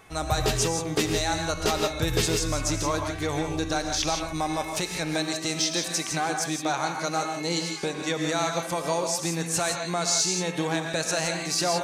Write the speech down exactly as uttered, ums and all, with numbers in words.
Beigezogen wie Neandertaler Bitches. Man sieht heutige Hunde deine Schlampenmama ficken. Wenn ich den Stift, sie knallt's wie bei Handgranaten. Ich bin dir um Jahre voraus wie ne Zeitmaschine. Du Hemd, besser häng dich auf.